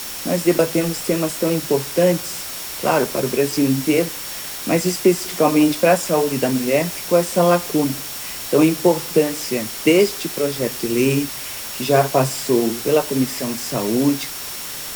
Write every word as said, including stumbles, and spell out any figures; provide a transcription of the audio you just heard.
nós debatemos temas tão importantes, claro, para o Brasil inteiro, mas especificamente para a saúde da mulher, ficou essa lacuna. Então, a importância deste projeto de lei, que já passou pela Comissão de Saúde,